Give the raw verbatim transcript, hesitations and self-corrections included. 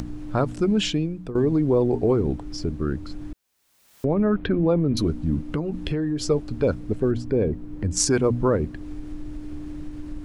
"Have the machine thoroughly well oiled," said Briggs. "One or two lemons with you. Don't tear yourself to death the first day, and sit upright."